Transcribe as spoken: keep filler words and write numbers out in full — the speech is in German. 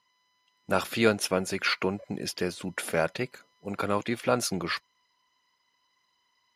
Nach vierundzwanzig Stunden ist der Sud fertig und kann auf die Pflanzen gesprochen werden.